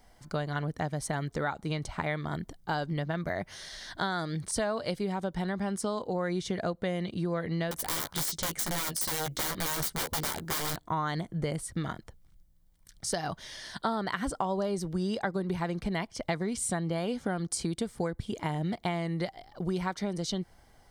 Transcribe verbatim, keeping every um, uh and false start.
going on with F S M throughout the entire month of November. Um, so if you have a pen or pencil, or you should open your notes app just to take some notes so you don't miss what we got going on this month. So, um, as always, we are going to be having Connect every Sunday from two to four p.m. and we have transitioned